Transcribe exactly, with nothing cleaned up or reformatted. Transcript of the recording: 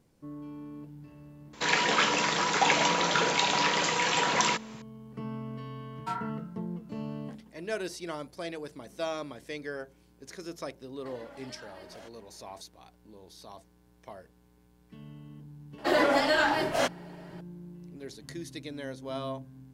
And notice, you know, I'm playing it with my thumb, my finger. It's because it's like the little intro. It's like a little soft spot, a little soft part. And there's acoustic in there as well.